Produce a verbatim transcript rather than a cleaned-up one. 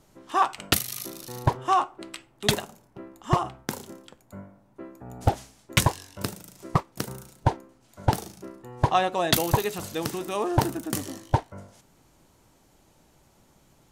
하! 하! 여기다. 하! 아 잠깐만 너무 세게 쳤어. 너무 너무